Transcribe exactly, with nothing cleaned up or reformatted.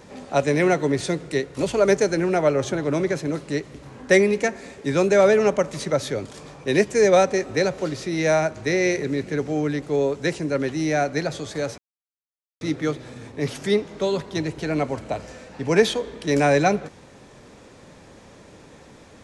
a tener una comisión que no solamente a tener una valoración económica, sino que técnica, y donde va a haber una participación en este debate de las policías, del Ministerio Público, de Gendarmería, de la sociedad, municipios, en fin, todos quienes quieran aportar. Y por eso que en adelante